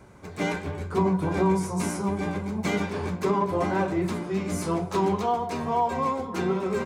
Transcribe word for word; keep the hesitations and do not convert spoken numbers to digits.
Quand on danse ensemble, quand on a des frissons, qu'on en tremble,